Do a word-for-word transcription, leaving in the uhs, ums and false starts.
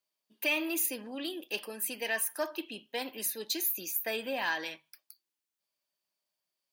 Tennis e Wuling e considera Scottie Pippen il suo cestista ideale.